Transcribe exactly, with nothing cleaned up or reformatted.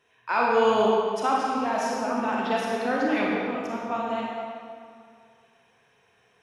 I will talk to you guys soon. I'm Doctor Jessica Kurzman, and we're going to talk about that